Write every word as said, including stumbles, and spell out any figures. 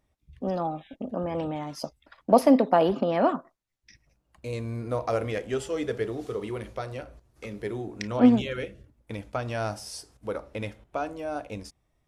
No, no me animé a eso. ¿Vos en tu país nieva? En- no, a ver, mira, yo soy de Perú, pero vivo en España. En Perú no hay Ujú. nieve. En España, s- bueno, en España, en